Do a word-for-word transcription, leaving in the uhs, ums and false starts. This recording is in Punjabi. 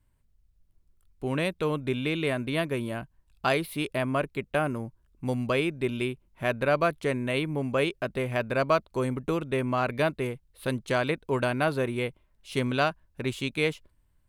ਪੁਣੇ ਤੋਂ ਦਿੱਲੀ ਲਿਆਂਦੀਆਂ ਗਈਆਂ ਆਈ ਸੀ ਐੱਮ ਆਰ ਕਿੱਟਾਂ ਨੂੰ ਮੁੰਬਈ, ਦਿੱਲੀ, ਹੈਦਰਾਬਾਦ, ਚੇਨਈ, ਮੁੰਬਈ ਅਤੇ ਹੈਦਰਾਬਾਦ ਕੋਇੰਬਟੂਰ ਦੇ ਮਾਰਗਾਂ ਤੇ ਸੰਚਾਲਿਤ ਉਡਾਨਾਂ ਜ਼ਰੀਏ ਸ਼ਿਮਲਾ, ਰਿਸ਼ੀਕੇਸ਼